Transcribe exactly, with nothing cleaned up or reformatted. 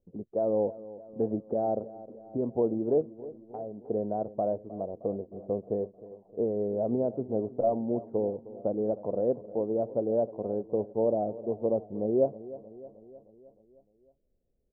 complicado dedicar tiempo libre a entrenar para esos maratones. Entonces, eh, a mí antes me gustaba mucho salir a correr, podía salir a correr dos horas, dos horas y media,